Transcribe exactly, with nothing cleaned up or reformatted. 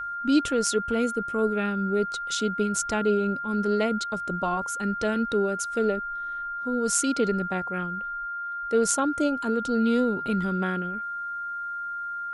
Beatrice replaced the program which she'd been studying on the ledge of the box and turned towards Philip, who was seated in the background. There was something a little new in her manner.